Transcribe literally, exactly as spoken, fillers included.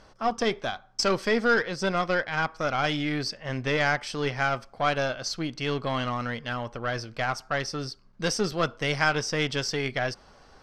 I'll take that. So Favor is another app that I use, and they actually have quite a, a sweet deal going on right now with the rise of gas prices. This is what they had to say, just so you guys